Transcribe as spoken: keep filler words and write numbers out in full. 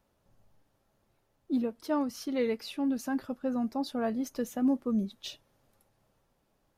Il obtient aussi l'élection de cinq représentants sur la liste Samopomitch.